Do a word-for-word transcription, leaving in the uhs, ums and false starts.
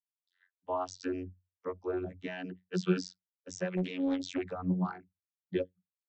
Boston, Brooklyn again. This was a seven-game win streak on the line. Yep.